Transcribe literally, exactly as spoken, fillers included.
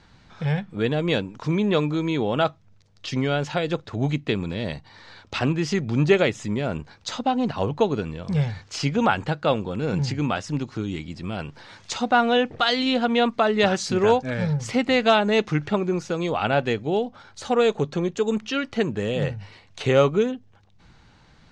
예? 왜냐하면 국민연금이 워낙 중요한 사회적 도구이기 때문에 반드시 문제가 있으면 처방이 나올 거거든요. 예. 지금 안타까운 거는 음. 지금 말씀도 그 얘기지만 처방을 빨리 하면 빨리 할수록 네. 세대 간의 불평등성이 완화되고 서로의 고통이 조금 줄 텐데 음. 개혁을